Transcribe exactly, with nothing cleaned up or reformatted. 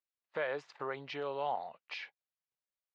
First pharyngeal arch.